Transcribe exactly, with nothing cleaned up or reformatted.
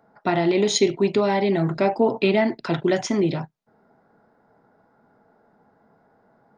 paralelo-zirkuitoaren aurkako eran kalkulatzen dira.